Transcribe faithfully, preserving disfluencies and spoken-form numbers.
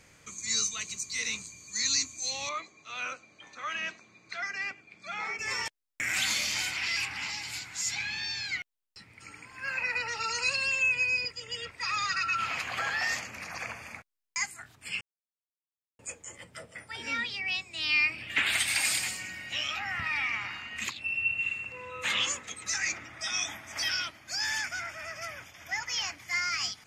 It feels like it's getting really warm. Uh, turn it, turn it, turn it! We know you're in there. Hey, no, stop! We'll be inside.